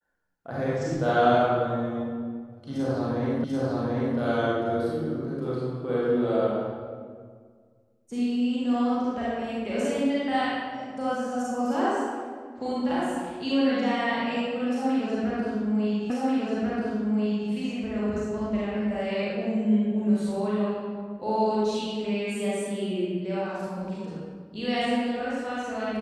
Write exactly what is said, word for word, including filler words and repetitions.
a ejercitarme, quizás a, medi- quizás a meditar y todo eso. Yo creo que todo eso me puede ayudar. Sí, no, totalmente. O sea, intenta eh, todas esas cosas juntas y bueno, ya eh, con los amigos de pronto es muy difícil, pero pues ponte la meta de un, uno solo o chicles y así le bajas un poquito. Y ve haciéndolo despacio,